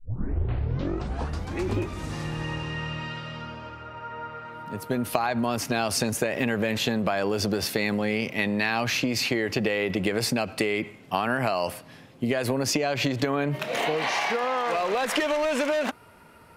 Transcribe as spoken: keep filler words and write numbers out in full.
It's been five months now since that intervention by Elizabeth's family, and now she's here today to give us an update on her health. You guys want to see how she's doing? For sure. Well, let's give Elizabeth